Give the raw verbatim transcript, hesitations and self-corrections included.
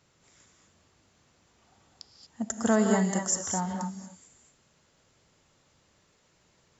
открой яндекс правду